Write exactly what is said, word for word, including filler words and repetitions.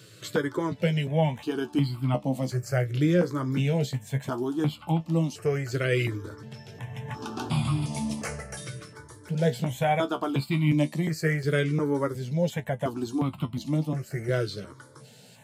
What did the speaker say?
Εξωτερικών Penny Wong χαιρετίζει την απόφαση της Αγγλίας να μειώσει τις εξαγωγές όπλων στο Ισραήλ. Τουλάχιστον σαράντα Παλαιστίνοι νεκροί σε Ισραηλινό βομβαρδισμό σε καταβλισμό εκτοπισμένων στη Γάζα.